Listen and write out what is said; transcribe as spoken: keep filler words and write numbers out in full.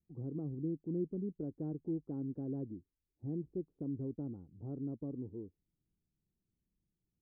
घरमा हुने कुनै पनि प्रकारको कामका लागि ह्यान्डसेक सम्झौतामा भर नपर्नुहोस्।